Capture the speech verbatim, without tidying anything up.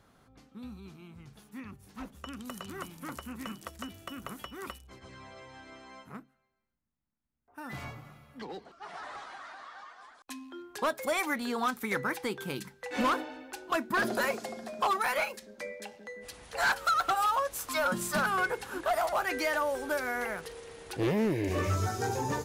What flavor do you want for your birthday cake? What? My birthday? Already? No, it's too soon! I don't want to get older! Mm.